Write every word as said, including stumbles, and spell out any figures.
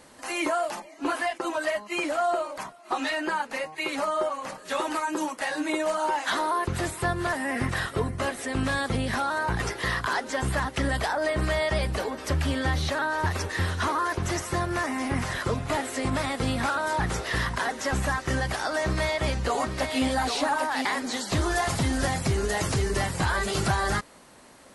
हो मजे तुम लेती हो, हमें ना देती हो, जो मांगू tell me why. Hot summer ऊपर से मैं भी हॉट, आजा साथ लगा ले मेरे दो टकीला शॉट। हॉट समर ऊपर से मैं भी हॉट, आजा साथ लगा ले मेरे दो tequila shot. And just do that do that do that do that पानी वाला